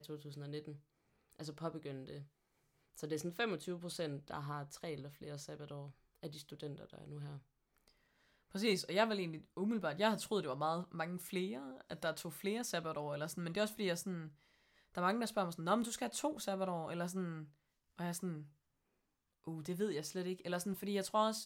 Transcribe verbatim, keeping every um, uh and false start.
to tusind nitten. Altså påbegynde det. Så det er sådan femogtyve procent, der har tre eller flere sabbatår af de studenter, der er nu her. Præcis, og jeg var egentlig umiddelbart, jeg havde troet, det var meget mange flere, at der tog flere sabbatår, eller sådan, men det er også fordi, jeg sådan, der er mange, der spørger mig sådan, nå, men du skal have to sabbatår, eller sådan, og jeg er sådan, uh, det ved jeg slet ikke, eller sådan, fordi jeg tror også,